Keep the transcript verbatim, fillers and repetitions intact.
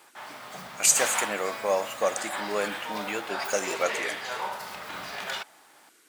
Asteazkeneroko ahozko artikulua entzun diot Euskadi Irratian.